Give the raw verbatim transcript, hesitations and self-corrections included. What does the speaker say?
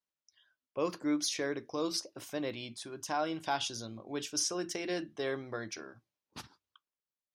Both groups shared a close affinity to Italian fascism which facilitated their merger.